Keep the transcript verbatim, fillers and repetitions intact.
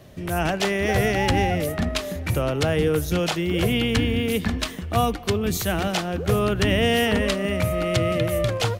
নারে তলায়ও যদি অকুল সাগরে